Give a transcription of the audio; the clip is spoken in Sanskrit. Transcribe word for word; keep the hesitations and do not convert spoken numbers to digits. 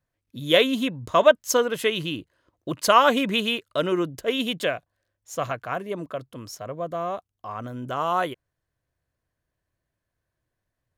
यैः भवत्सदृशैः उत्साहिभिः अनुरुद्धैः च सह कार्यं कर्तुं सर्वदा आनन्दाय।